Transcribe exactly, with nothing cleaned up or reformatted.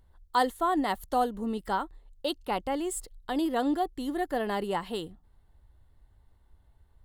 Alpha naphthol भूमिका एक catalyst आणि रंग तीव्र करणारी आहे.